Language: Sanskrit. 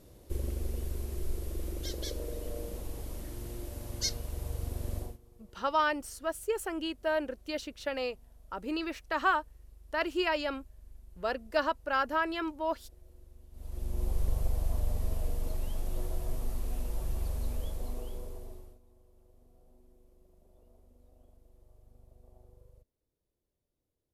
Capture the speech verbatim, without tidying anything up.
भवान् स्वस्य सङ्गीतनृत्यशिक्षणे अभिनिविष्टः, तर्हि अयं वर्गः प्राधान्यं वोह्